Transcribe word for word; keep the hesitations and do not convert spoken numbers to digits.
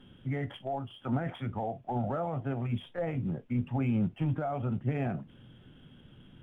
The exports to Mexico were relatively stagnant between two thousand ten